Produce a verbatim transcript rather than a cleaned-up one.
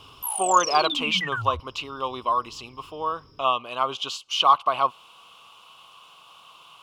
forward adaptation of like material we've already seen before, um, and I was just shocked by how